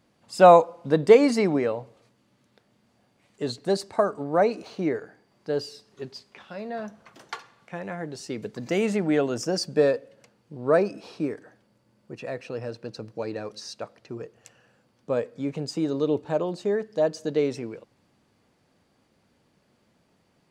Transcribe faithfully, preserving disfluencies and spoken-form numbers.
So the daisy wheel is this part right here. This, it's kind of kind of hard to see, but the daisy wheel is this bit right here, which actually has bits of whiteout stuck to it. But you can see the little pedals here, that's the daisy wheel.